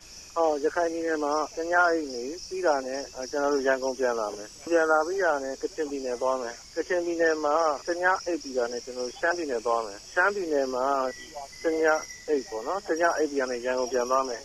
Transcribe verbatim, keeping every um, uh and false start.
哦，ရခိုင်ပြည်နယ်မှာတညအိမ်နေပြီးတာနဲ့ကျွန်တော်တို့ရန်ကုန်ပြန်လာမယ်ပြန်လာပြီးတာနဲ့ကချင်ပြည်နယ်သွားမယ်ကချင်ပြည်နယ်မှာတညအိမ်ပြီးတာနဲ့ကျွန်တော်ရှမ်းပြည်နယ်သွားမယ်ရှမ်းပြည်နယ်မှာတညအိမ်ပေါ့နော်တညအိမ်ပြီးတာနဲ့ရန်ကုန်ပြန်သွားမယ်